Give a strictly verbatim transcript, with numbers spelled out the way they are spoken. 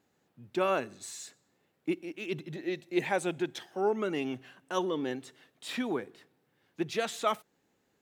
does. It, it, it, it has a determining element to it. The just suffer